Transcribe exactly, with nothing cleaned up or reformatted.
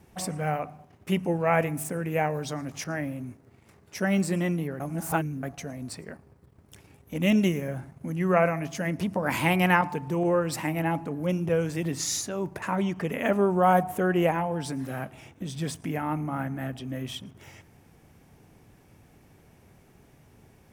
Talks about people riding thirty hours on a train. Trains in India are nothing like trains here. In India, when you ride on a train, people are hanging out the doors, hanging out the windows. It is so, how you could ever ride thirty hours in that is just beyond my imagination.